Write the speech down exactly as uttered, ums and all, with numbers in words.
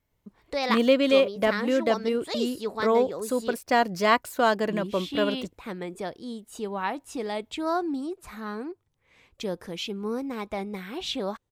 നിലവിലെ W W E pro superstar Jack സ്വാഗറിനൊപ്പം പ്രവർത്തിച്ചു. 他们就一起玩起了捉迷藏，这可是莫娜的拿手